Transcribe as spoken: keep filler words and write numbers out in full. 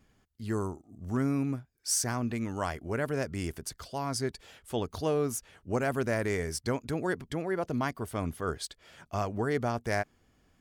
your room sounding right, whatever that be. If it's a closet full of clothes, whatever that is, don't don't worry don't worry about the microphone first. Uh, worry about that